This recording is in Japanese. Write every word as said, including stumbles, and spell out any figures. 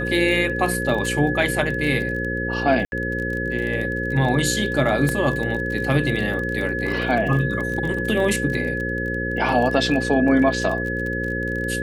系パスタを紹介されて、はい。で、まあ美味しいから嘘だと思って食べてみなよって言われて、はい、食べたら本当に美味しくて。いや、私もそう思いました。ちょっ